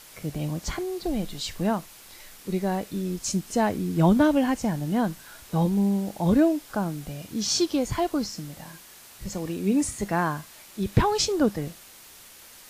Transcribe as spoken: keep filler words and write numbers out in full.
그 내용을 참조해 주시고요. 우리가 이 진짜 이 연합을 하지 않으면 너무 어려운 가운데 이 시기에 살고 있습니다. 그래서 우리 윙스가 이 평신도들,